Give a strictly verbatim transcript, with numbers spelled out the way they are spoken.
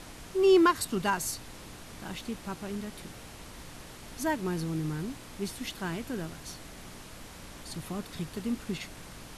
Nie machst du das. Da steht Papa in der Tür. Sag mal, Sohnemann, willst du Streit oder was? Sofort kriegt er den Plüsch.